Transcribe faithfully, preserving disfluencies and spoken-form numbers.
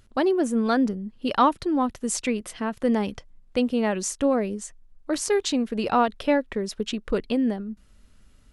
When he was in London, he often walked the streets half the night, thinking out his stories, or searching for the odd characters which he put in them.